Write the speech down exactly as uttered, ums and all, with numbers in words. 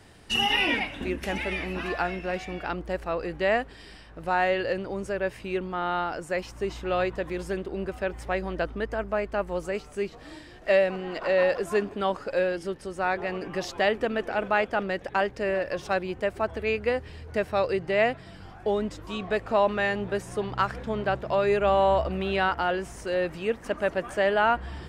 Wir kämpfen um die Angleichung am T V Ö D, weil in unserer Firma sechzig Leute, wir sind ungefähr zweihundert Mitarbeiter, wo sechzig ähm, äh, sind noch äh, sozusagen gestellte Mitarbeiter mit alten Charité-Verträgen, T V Ö D, und die bekommen bis zum achthundert Euro mehr als äh, wir, CPPCler.